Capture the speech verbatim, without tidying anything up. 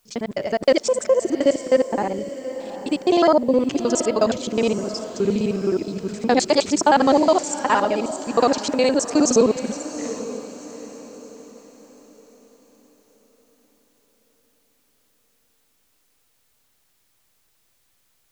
E tem algum que você goste menos do livro? Eu acho que a gente fala não gostar, mas que goste menos que os outros.